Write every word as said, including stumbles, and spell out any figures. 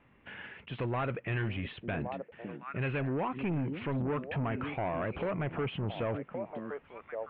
Just a lot of energy spent. And as I'm walking from work to my car, I pull out my personal cell phone